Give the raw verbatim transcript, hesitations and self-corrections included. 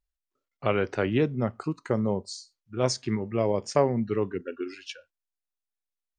Ale ta jedna krótka noc blaskiem oblała całą drogę mego życia.